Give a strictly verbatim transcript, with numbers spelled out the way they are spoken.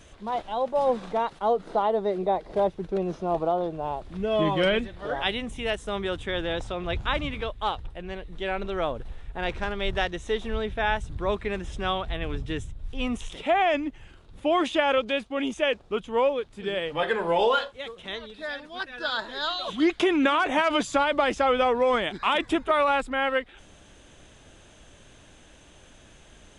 My elbow got outside of it and got crushed between the snow, but other than that. No. You good? Yeah. I didn't see that snowmobile trailer there, so I'm like, I need to go up and then get onto the road. And I kind of made that decision really fast, broke into the snow, and it was just instant. Ken foreshadowed this when he said, let's roll it today. Am I gonna roll it? Yeah, Ken, you Ken, what the hell? We cannot have a side-by-side without rolling it. I tipped our last Maverick.